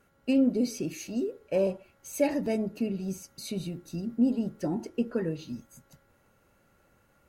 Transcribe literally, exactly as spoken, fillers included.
Une de ses filles est Servenkelis Suzuki, militante écologiste.